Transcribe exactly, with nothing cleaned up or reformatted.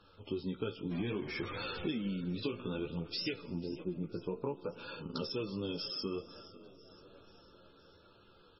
возникать у верующих, и не только, наверное, у всех будут возникать вопросы, связанные с